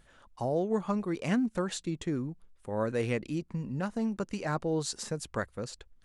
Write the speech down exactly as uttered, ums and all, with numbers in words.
All were hungry and thirsty too, for they had eaten nothing but the apples since breakfast.